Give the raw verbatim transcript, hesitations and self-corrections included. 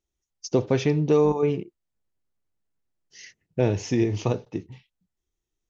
Sto facendo... i- Eh sì, infatti.